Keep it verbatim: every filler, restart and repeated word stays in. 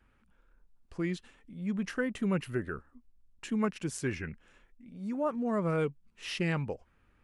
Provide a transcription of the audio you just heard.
Please, you betray too much vigor, too much decision. You want more of a shamble.